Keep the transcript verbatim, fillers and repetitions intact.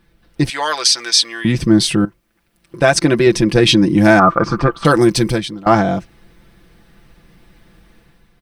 if you are listening to this and you're a youth minister, that's going to be a temptation that you have. It's a t- certainly a temptation that I have.